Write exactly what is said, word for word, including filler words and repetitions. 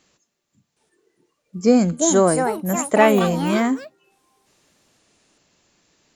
день джой настроение